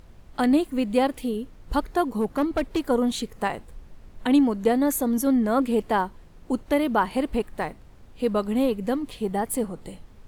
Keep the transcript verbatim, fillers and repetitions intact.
अनेक विद्यार्थी फक्त घोकंपट्टी करून शिकतायत आणि मुद्द्यांना समजून न घेता उत्तरे बाहेर फेकतायत हे बघणे एकदम खेदाचे होते.